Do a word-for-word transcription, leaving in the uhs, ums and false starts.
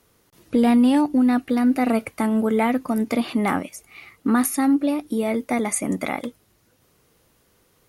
Planeó una planta rectangular con tres naves, más amplia y alta la central.